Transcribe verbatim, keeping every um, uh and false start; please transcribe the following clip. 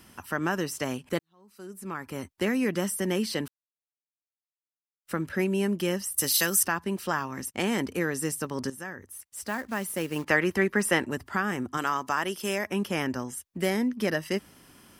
for Mother's Day than Whole Foods Market. They're your destination from premium gifts to show-stopping flowers and irresistible desserts. Start by saving thirty-three percent with Prime on all body care and candles. Then get a fifty